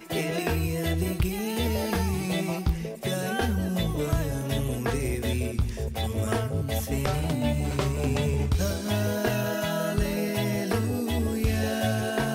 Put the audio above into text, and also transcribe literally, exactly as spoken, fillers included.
ಎಲೆಯಲಿಗೆ ಯಾರು ದೇವಿ ಮನಸ್ಸೇ